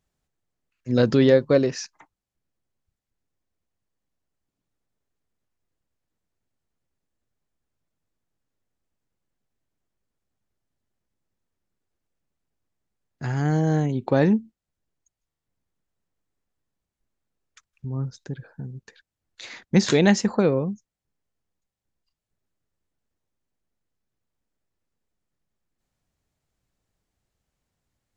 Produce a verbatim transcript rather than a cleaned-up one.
¿La tuya cuál es? Ah, ¿y cuál? Monster Hunter. Me suena ese juego.